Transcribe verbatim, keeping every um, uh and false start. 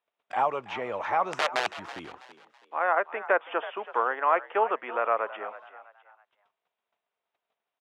Out of jail, how does that make you feel? I, I think that's just super. You know, I killed to be let out of jail.